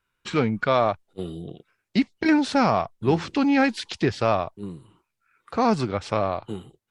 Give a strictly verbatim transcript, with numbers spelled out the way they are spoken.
白いんか。うん。いっぺんさ、ロフトにあいつ来てさ、うん。カーズがさ、うん。